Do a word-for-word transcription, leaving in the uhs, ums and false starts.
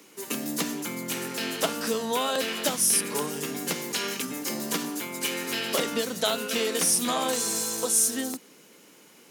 покрывает тоской. По берданке лесной, по свин